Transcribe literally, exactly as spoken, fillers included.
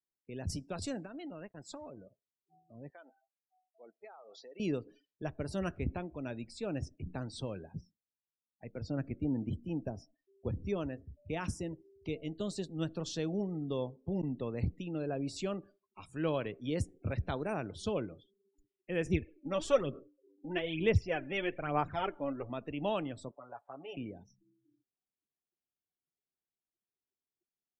que las situaciones también nos dejan solos, nos dejan golpeados, heridos. Las personas que están con adicciones están solas. Hay personas que tienen distintas cuestiones que hacen que entonces nuestro segundo punto, destino de la visión, aflore, y es restaurar a los solos. Es decir, no solo una iglesia debe trabajar con los matrimonios o con las familias.